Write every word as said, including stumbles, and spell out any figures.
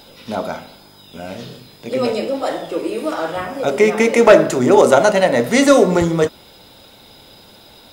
nào cả. Đấy. Nhưng cái mà những cái bệnh chủ yếu ở rắn thì à, cái cái cái bệnh chủ yếu của rắn là thế này này. Ví dụ mình mà